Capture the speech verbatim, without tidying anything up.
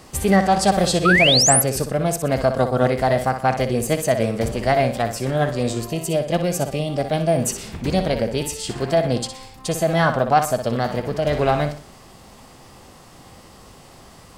Stinătar, președintele instanței supreme, spune că procurorii care fac parte din secția de investigare a infracțiunilor din justiție trebuie să fie independenți, bine pregătiți și puternici. C S M a aprobat săptămâna trecută regulament